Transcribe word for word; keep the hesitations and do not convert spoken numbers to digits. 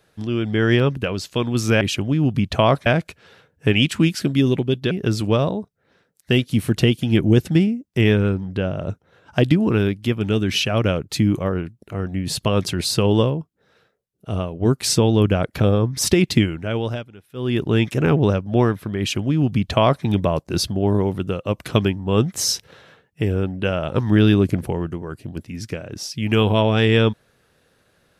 Lou and Miriam, that was fun with Zach. We will be talking back, and each week's going to be a little bit different as well. Thank you for taking it with me, and uh, I do want to give another shout out to our, our new sponsor, Solo, uh, work solo dot com. Stay tuned. I will have an affiliate link, and I will have more information. We will be talking about this more over the upcoming months, and uh, I'm really looking forward to working with these guys. You know how I am.